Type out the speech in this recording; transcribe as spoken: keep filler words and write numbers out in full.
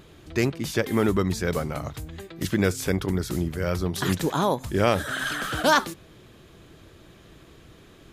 denke ich ja immer nur über mich selber nach. Ich bin das Zentrum des Universums. Ach, und, du auch? Ja.